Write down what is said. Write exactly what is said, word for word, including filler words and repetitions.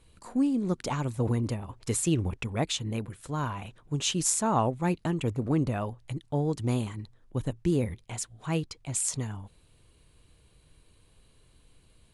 Queen looked out of the window to see in what direction they would fly when she saw right under the window an old man with a beard as white as snow.